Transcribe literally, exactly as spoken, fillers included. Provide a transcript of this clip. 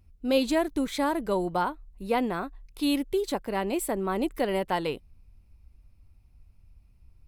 Major तुषार गऊबा यांना कीर्ती चक्राने सन्मानित करण्यात आले.